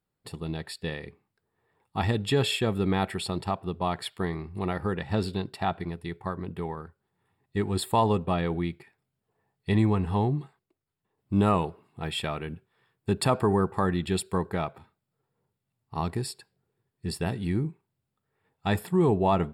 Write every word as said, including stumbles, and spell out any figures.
till the next day. I had just shoved the mattress on top of the box spring when I heard a hesitant tapping at the apartment door. It was followed by a weak, "Anyone home?" "No," I shouted. "The Tupperware party just broke up." "August, is that you?" I threw a wad of